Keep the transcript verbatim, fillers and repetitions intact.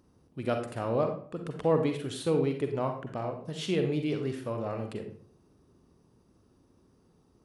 We got the cow up, but the poor beast was so weak and knocked about that she immediately fell down again.